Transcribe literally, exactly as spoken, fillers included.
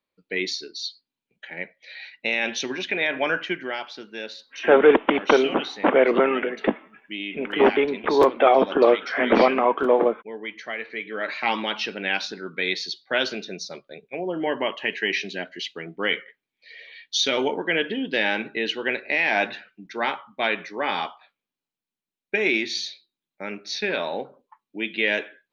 the bases. Okay, and so we're just going to add one or two drops of this. Several people were wounded, including two of the outlaws and one outlaw was. Where we try to figure out how much of an acid or base is present in something. And we'll learn more about titrations after spring break. So what we're going to do then is we're going to add drop by drop base until we get